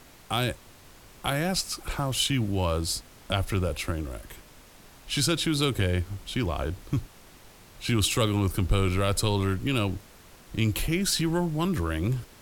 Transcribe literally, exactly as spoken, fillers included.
I I asked how she was after that train wreck. She said she was okay. She lied. She was struggling with composure. I told her, you know, in case you were wondering,